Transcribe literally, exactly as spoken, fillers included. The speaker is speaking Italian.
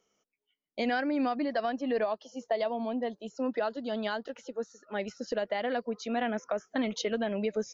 Enorme e immobile davanti ai loro occhi si stagliava un monte altissimo, più alto di ogni altro che si fosse mai visto sulla terra, la cui cima era nascosta nel cielo da nubi e fossature.